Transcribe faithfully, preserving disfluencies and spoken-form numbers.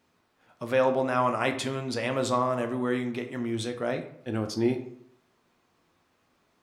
Available now on iTunes, Amazon, everywhere you can get your music, right? You know what's neat?